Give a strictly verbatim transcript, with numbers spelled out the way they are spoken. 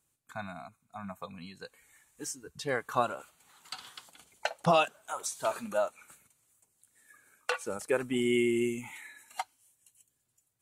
kind of, I don't know if I'm going to use it. This is the terracotta pot I was talking about. So it's got to be